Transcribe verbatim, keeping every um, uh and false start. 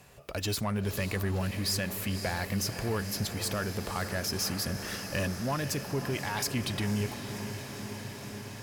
I just wanted to thank everyone who sent feedback and support since we started the podcast this season, and wanted to quickly ask you to do me a